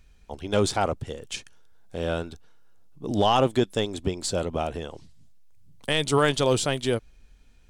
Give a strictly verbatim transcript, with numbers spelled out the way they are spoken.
He knows how to pitch. And a lot of good things being said about him. And Jurrangelo Saint Just.